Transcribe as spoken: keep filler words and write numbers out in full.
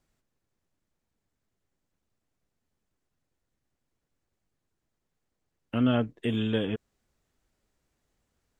انا ال...